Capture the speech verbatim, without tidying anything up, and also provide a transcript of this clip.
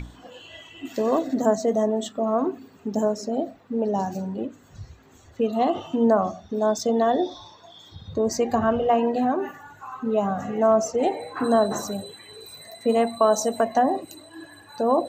तो ध से धनुष को हम ध से मिला देंगे। फिर है न, न से नल, तो इसे कहाँ मिलाएंगे हम, यहाँ, न से नल से। फिर है प से पतंग, तो